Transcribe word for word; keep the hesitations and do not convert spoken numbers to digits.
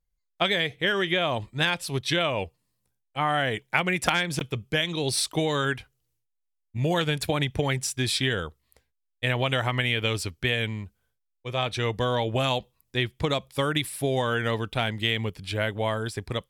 Okay, here we go. That's with Joe. All right. How many times have the Bengals scored more than twenty points this year? And I wonder how many of those have been without Joe Burrow. Well, they've put up thirty-four in an overtime game with the Jaguars. They put up